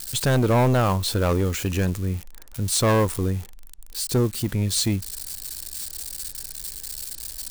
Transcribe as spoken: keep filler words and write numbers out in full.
"Understand it all now," said Alyosha gently and sorrowfully, still keeping his seat.